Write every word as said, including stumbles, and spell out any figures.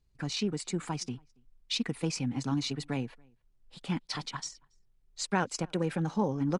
because she was too feisty. She could face him as long as she was brave. He can't touch us. Sprout stepped away from the hole and looked